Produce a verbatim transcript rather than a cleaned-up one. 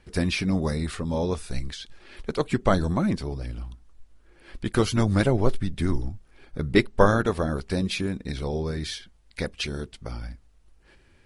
attention away from all the things that occupy your mind all day long. Because no matter what we do, a big part of our attention is always captured by